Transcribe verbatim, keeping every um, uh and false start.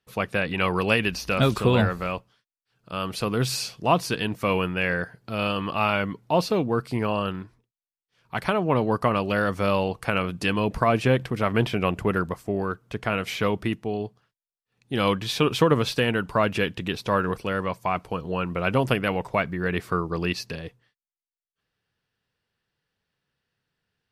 like that, you know, related stuff oh, cool. to Laravel. Um, so there's lots of info in there. Um, I'm also working on, I kind of want to work on a Laravel kind of demo project, which I've mentioned on Twitter before, to kind of show people, you know, just so, sort of a standard project to get started with Laravel five point one, but I don't think that will quite be ready for release day.